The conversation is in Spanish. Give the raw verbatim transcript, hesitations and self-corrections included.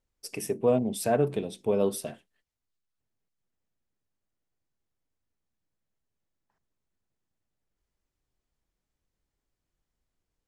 que se puedan usar o que los pueda usar.